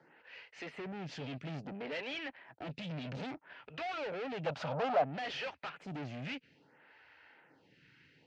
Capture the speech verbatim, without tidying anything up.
Ces cellules se remplissent de mélanine, un pigment brun, dont le rôle est d'absorber la majeure partie des U V.